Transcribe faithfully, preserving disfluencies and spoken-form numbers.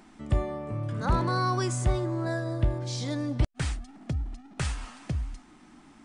I'm always saying love shouldn't be